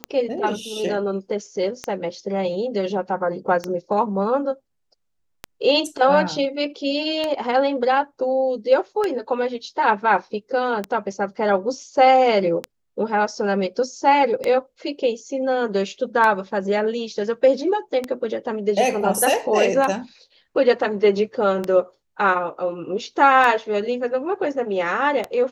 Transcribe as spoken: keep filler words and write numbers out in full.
porque ele estava, se não me Ixi. engano, no terceiro semestre ainda, eu já estava ali quase me formando. Então eu Ah, tive que relembrar tudo. E eu fui, né, como a gente estava ficando, tal, pensava que era algo sério, um relacionamento sério. Eu fiquei ensinando, eu estudava, fazia listas. Eu perdi meu tempo, que eu podia estar me é, dedicando a com outra coisa, certeza. podia estar me dedicando a, a um estágio ali, fazendo alguma coisa da minha área. Eu